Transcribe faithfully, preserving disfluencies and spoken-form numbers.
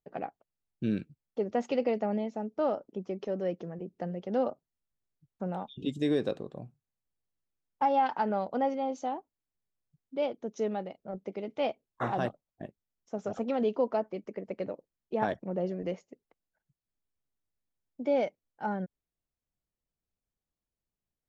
だから。うん。けど、助けてくれたお姉さんと、結局、共同駅まで行ったんだけど、その、聞いてきてくれたってこと？あ、いや、あの、同じ電車で途中まで乗ってくれて、あ、あはいの、はい。そうそう、先まで行こうかって言ってくれたけど、いはや、い。もう大丈夫ですって言って。で、あの、